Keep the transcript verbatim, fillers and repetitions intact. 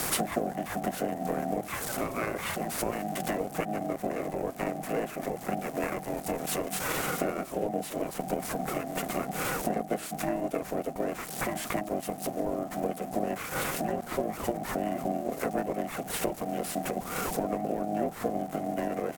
Before he can defend very much, and I actually find the opinion that landlord and inflated opinion landlord themselves uh, almost laughable from time to time. We have this view that we're the great peacekeepers of the world, we're the great neutral country who everybody should stop and listen to. We're no more neutral than the United